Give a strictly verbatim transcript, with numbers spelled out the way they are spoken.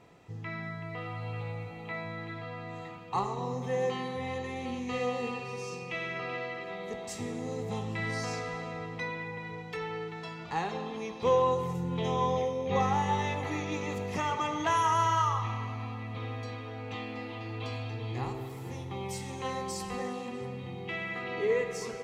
All there really is, the two of us, and we both know why we've come along. Nothing to explain, it's a